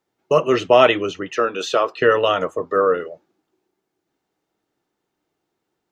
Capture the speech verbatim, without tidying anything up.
Butler's body was returned to South Carolina for burial.